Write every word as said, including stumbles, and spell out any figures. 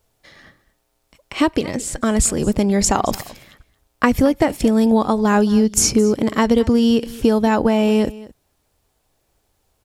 Happiness, honestly, within yourself. I feel like that feeling will allow you to inevitably feel that way